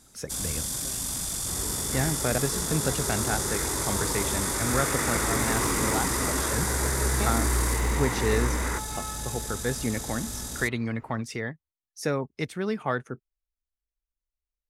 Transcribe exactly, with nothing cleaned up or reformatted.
Sick deal. Yeah, but this has been such a fantastic conversation, and we're at the point where I'm going to ask you the last question, uh, which is uh, the whole purpose, unicorns, creating unicorns here. So it's really hard for